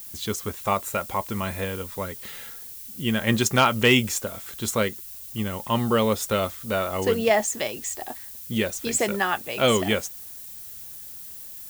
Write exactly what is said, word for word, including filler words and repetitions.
It's just with thoughts that popped in my head of like, you know, and just not vague stuff, just like, you know, umbrella stuff that I would. So yes, vague stuff. Yes. Vague you said stuff. Not vague oh, stuff. Oh, yes.